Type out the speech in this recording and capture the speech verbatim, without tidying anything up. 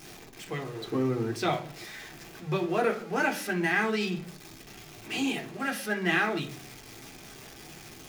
Spoiler alert. Spoiler alert. So, but what a what a finale, man! What a finale